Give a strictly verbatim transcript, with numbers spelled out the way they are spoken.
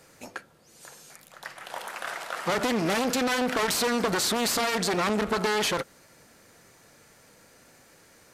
I think ninety-nine percent of the suicides in Andhra Pradesh are